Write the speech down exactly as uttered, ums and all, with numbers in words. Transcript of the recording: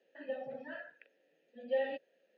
tidak pernah menjadi